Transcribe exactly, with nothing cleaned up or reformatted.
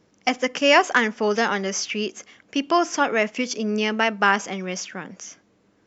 as the chaos unfolded on the streets people sought refuge in nearby bars and restaurants